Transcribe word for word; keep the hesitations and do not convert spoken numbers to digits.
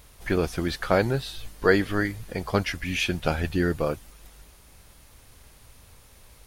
Popular through his kindness, bravery and contribution to Hyderabad.